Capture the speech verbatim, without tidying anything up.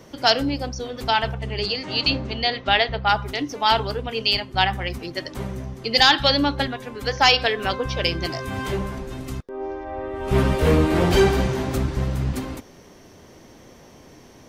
கருமேகம் சூழ்ந்து காணப்பட்ட நிலையில் இடி மின்னல் பலத்த காற்றுடன் சுமார் ஒரு மணி நேரம் கனமழை பெய்தது. இதனால் பொதுமக்கள் மற்றும் விவசாயிகள் மகிழ்ச்சி அடைந்தனர்.